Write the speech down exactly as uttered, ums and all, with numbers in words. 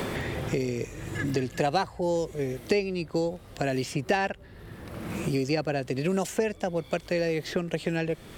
eh, del trabajo eh, técnico para licitar y hoy día para tener una oferta por parte de la Dirección Regional